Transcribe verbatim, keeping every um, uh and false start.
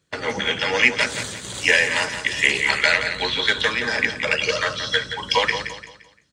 cuarenta bolitas, y además que se mandaron recursos extraordinarios para ayudar a nuestros agricultores